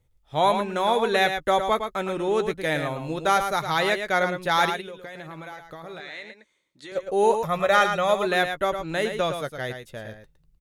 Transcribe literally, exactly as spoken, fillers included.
हम नव लैपटॉपक अनुरोध कयलहुँ मुदा सहायक कर्मचारी लोकनि हमरा कहलनि जे ओ हमरा नव लैपटॉप नहि दऽ सकैत छथि।